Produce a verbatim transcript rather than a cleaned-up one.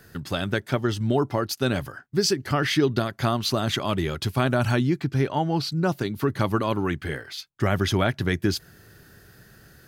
plan that covers more parts than ever. Visit carshield.com slash audio to find out how you could pay almost nothing for covered auto repairs. Drivers who activate this